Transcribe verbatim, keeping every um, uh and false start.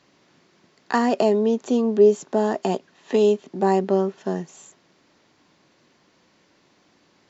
I Am meeting Brisbane At Faith Bible First